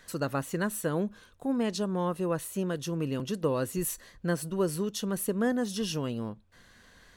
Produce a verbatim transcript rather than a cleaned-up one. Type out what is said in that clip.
da vacinação, com média móvel acima de um milhão de doses nas duas últimas semanas de junho.